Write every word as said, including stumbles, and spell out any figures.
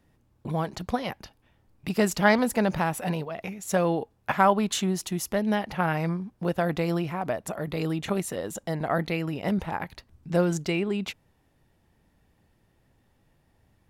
want to plant, because time is going to pass anyway. So how we choose to spend that time with our daily habits, our daily choices, and our daily impact, those daily ch-